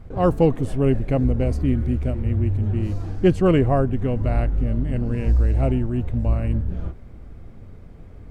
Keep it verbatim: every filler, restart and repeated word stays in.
Our focus is really becoming the best E and P company we can be. It's really hard to go back and, and reintegrate. How do you recombine